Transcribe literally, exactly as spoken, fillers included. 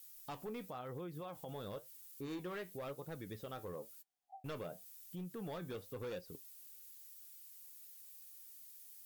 আপুনি পাৰ হৈ যোৱাৰ সময়ত এইদৰে কোৱাৰ কথা বিবেচনা কৰক, ধন্যবাদ, কিন্তু মই ব্যস্ত হৈ আছো।